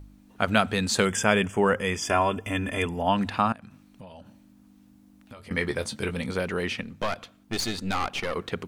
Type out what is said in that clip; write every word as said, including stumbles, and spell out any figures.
I've not been so excited for a salad in a long time. Well, okay, maybe that's a bit of an exaggeration, but this is nacho, typical